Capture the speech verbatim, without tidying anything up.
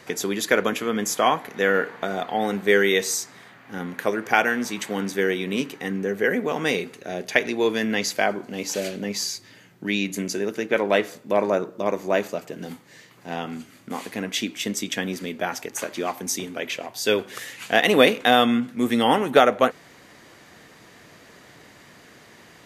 Okay, so we just got a bunch of them in stock. They're uh, all in various um, colored patterns. Each one's very unique, and they're very well made. Uh, tightly woven, nice fabric, nice, uh, nice reeds, and so they look like they've got a life, lot of, lot of life left in them. Um, not the kind of cheap, chintzy Chinese-made baskets that you often see in bike shops. So, uh, anyway, um, moving on, we've got a bunch.